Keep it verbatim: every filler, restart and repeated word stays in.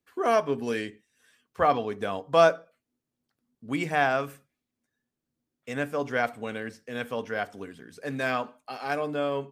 Probably, probably don't. But we have N F L draft winners, N F L draft losers. And now, I don't know